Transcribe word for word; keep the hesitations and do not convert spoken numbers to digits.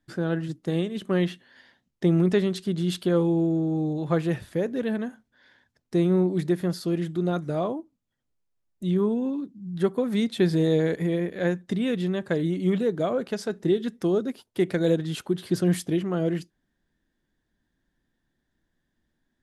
cenário de tênis, mas tem muita gente que diz que é o Roger Federer, né? Tem o- os defensores do Nadal e o Djokovic. É, é, é tríade, né, cara? E, e o legal é que essa tríade toda, que, que a galera discute que são os três maiores